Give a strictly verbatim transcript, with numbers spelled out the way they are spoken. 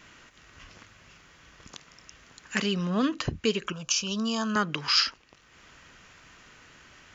ремонт переключения на душ